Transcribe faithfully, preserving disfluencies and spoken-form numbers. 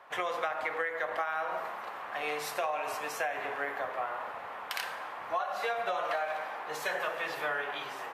Close back your breaker pan and you install this beside your breaker pan. Once you have done that, the setup is very easy.